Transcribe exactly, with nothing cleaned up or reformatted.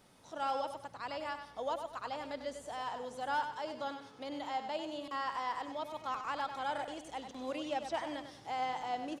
أخرى وافقت عليها أو وافق عليها مجلس الوزراء أيضا، من بينها الموافقة على قرار رئيس الجمهورية بشأن